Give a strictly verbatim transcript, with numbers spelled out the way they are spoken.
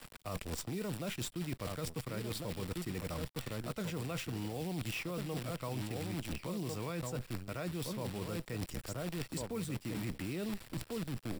«Атлас мира» в нашей студии подкастов «Радио Свобода» в Телеграм, а также в нашем новом, еще одном аккаунте в YouTube. Он называется «Радио Свобода. Контекст». Используйте ви пи эн, используйте